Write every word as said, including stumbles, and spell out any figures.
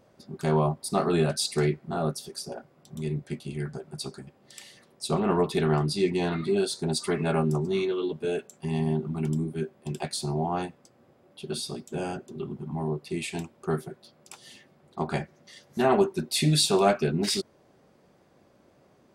Okay, well, it's not really that straight. Now let's fix that. I'm getting picky here, but that's okay. So I'm going to rotate around Z again. I'm just going to straighten that on the lean a little bit, and I'm going to move it in X and Y, just like that. A little bit more rotation. Perfect. Okay. Now with the two selected, and this is